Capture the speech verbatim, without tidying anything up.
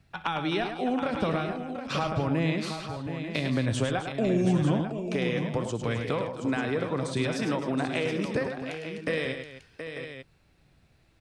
Había un restaurante japonés en Venezuela, uno que por supuesto nadie lo conocía, sino una élite. Eh,